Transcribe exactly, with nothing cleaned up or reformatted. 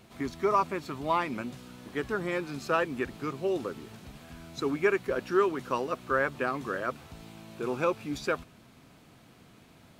Because good offensive linemen will get their hands inside and get a good hold of you. So we get a, a drill we call up grab, down grab, that'll help you separate